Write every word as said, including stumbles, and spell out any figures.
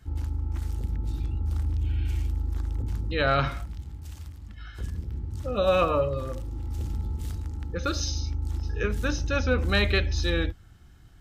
Yeah. Uh, if this if this doesn't make it to